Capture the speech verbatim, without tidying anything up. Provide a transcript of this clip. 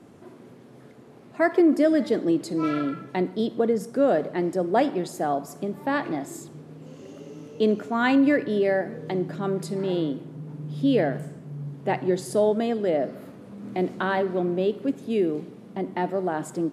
Hearken diligently to me, and eat what is good, and delight yourselves in fatness. Incline your ear and come to me. Hear, that your soul may live, and I will make with you an everlasting